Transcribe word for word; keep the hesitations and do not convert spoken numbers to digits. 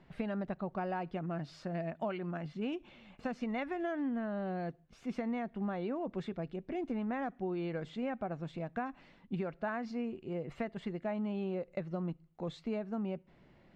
αφήναμε τα κοκαλάκια μας ε, όλοι μαζί. Θα συνέβαιναν ε, στις εννέα του Μαΐου, όπως είπα και πριν, την ημέρα που η Ρωσία παραδοσιακά γιορτάζει, ε, φέτος ειδικά είναι η εβδομηκοστή έβδομη